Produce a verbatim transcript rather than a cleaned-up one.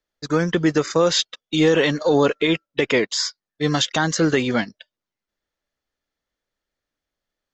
It's going to be the first year in over eight decades. We must cancel the event.